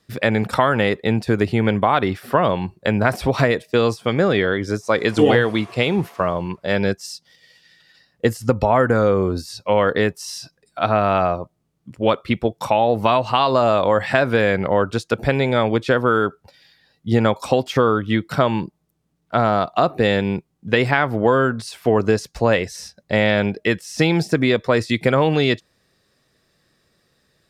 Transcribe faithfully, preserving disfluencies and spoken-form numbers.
and incarnate into the human body from. And that's why it feels familiar, because it's like, it's yeah. where we came from. And it's, it's the Bardos, or it's uh, what people call Valhalla or heaven, or just depending on whichever, you know, culture you come uh, up in, they have words for this place. And it seems to be a place you can only